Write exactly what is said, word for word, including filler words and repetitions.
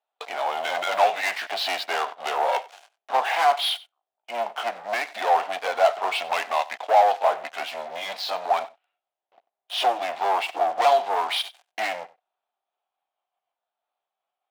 you know, and, and, and all the intricacies there, thereof. Perhaps you could make the argument that that person might not be qualified because you need someone solely versed or well-versed in